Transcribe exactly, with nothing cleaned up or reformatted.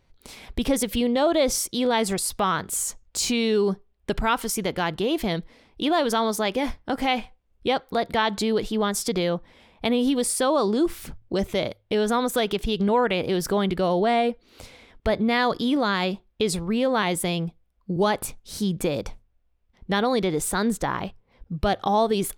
Because if you notice Eli's response to the prophecy that God gave him, Eli was almost like, eh, okay, yep, let God do what he wants to do. And he was so aloof with it. It was almost like if he ignored it, it was going to go away. But now Eli is realizing what he did. Not only did his sons die, but all these